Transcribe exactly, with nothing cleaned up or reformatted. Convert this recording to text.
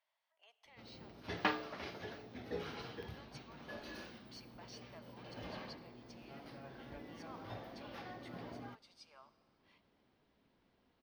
이틀 쉬었다. 모든 직원들이 음식 맛있다고 점심시간이 제일 그래서 저희는 죽여 세워주지요.